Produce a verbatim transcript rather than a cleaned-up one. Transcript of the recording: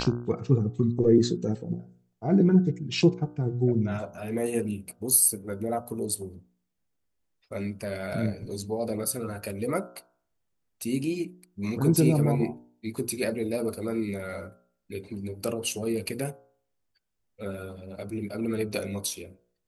شوط شوط على الجون كويس وبتاع، فعلم منك الشوط حتى على الجون يعني. احنا عينيا ليك، بص احنا بنلعب كل اسبوع، فانت مم. الاسبوع ده مثلا هكلمك تيجي، ممكن هننزل تيجي نلعب مع كمان، بعض. ممكن تيجي قبل اللعبة كمان، آه، نت- نتدرب شوية كده، آه، قبل قبل ما نبدأ الماتش يعني.